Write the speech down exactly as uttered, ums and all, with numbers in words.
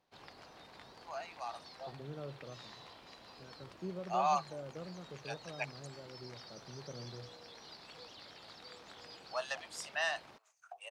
ايوه عرفت. كانت جميلة أوي الصراحة. يعني كان في برضه اه واحد جارنا كنت بروح ألعب معاه اللعبة دي بتاعت الميكا راندو. ولا بيبسي مان.